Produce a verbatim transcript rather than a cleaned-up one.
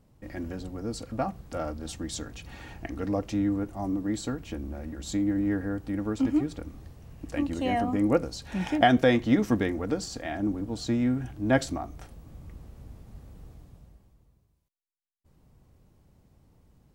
and visit with us about uh, this research. And good luck to you on the research and uh, your senior year here at the University mm-hmm. of Houston. Thank, thank you again you. for being with us. Thank you. And thank you for being with us, and we will see you next month.